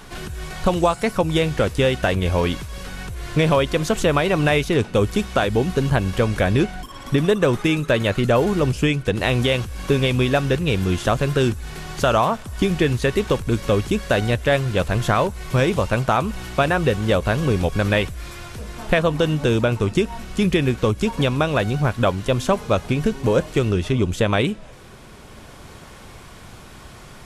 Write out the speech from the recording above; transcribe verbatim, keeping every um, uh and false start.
thông qua các không gian trò chơi tại ngày hội. Ngày hội chăm sóc xe máy năm nay sẽ được tổ chức tại bốn tỉnh thành trong cả nước. Điểm đến đầu tiên tại nhà thi đấu Long Xuyên, tỉnh An Giang từ ngày mười lăm đến ngày mười sáu tháng tư. Sau đó, chương trình sẽ tiếp tục được tổ chức tại Nha Trang vào tháng sáu, Huế vào tháng tám và Nam Định vào tháng mười một năm nay. Theo thông tin từ ban tổ chức, chương trình được tổ chức nhằm mang lại những hoạt động chăm sóc và kiến thức bổ ích cho người sử dụng xe máy.